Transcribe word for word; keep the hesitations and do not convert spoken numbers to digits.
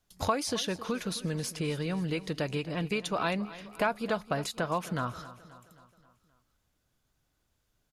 Das preußische Kultusministerium legte dagegen ein Veto ein, gab jedoch bald darauf nach.